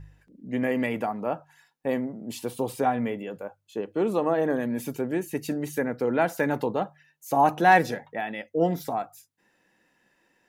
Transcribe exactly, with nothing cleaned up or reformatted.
Güney Meydan'da hem işte sosyal medyada şey yapıyoruz ama en önemlisi tabii seçilmiş senatörler senatoda saatlerce, yani on saat